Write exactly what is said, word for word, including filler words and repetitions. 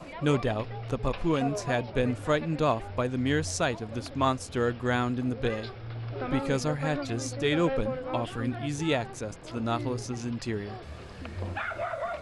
No doubt, the Papuans had been frightened off by the mere sight of this monster aground in the bay, because our hatches stayed open, offering easy access to the Nautilus's interior.